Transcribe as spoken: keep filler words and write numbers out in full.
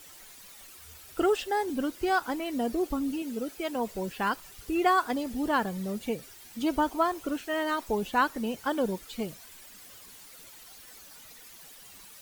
કૃષ્ણ નૃત્ય અને નદુભંગી નૃત્યનો પોશાક પીળા અને ભૂરા રંગનો છે, જે ભગવાન કૃષ્ણના પોશાકને અનુરૂપ છે.